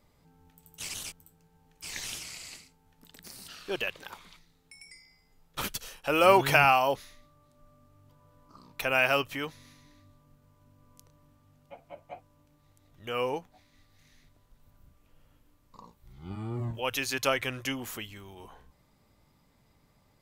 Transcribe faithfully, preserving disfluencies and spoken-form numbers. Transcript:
You're dead now. Hello, cow. Can I help you? No? What is it I can do for you?